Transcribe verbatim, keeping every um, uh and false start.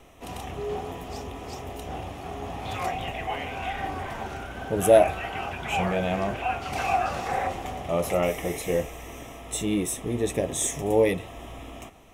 What is that? Machine gun ammo. Oh, sorry, Cook's here. Jeez, we just got destroyed.